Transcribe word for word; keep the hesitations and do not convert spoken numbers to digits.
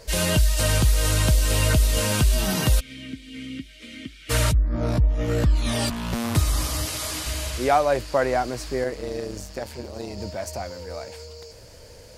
The Yacht Life party atmosphere is definitely the best time of your life.